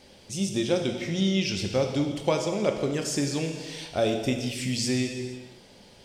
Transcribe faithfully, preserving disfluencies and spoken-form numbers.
Il existe déjà depuis, je ne sais pas, deux ou trois ans. La première saison a été diffusée